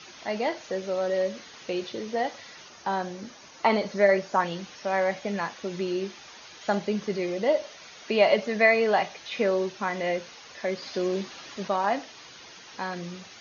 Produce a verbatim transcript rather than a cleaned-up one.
I guess. There's a lot of beaches there. Um, and it's very sunny, so I reckon that could be something to do with it. But yeah, it's a very like chill kind of coastal vibe. Um,